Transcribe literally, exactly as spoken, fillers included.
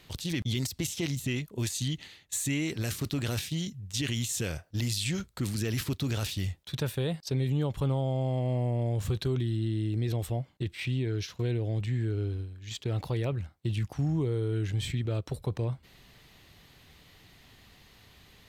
Et il y a une spécialité aussi, c'est la photographie d'iris, les yeux que vous allez photographier. Tout à fait. Ça m'est venu en prenant en photo les, mes enfants. Et puis, euh, je trouvais le rendu euh, juste incroyable. Et du coup, euh, je me suis dit, bah, pourquoi pas ?